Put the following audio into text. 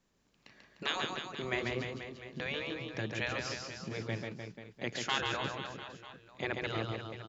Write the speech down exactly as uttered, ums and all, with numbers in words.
Now imagine doing the drills with an extra load and a pillow.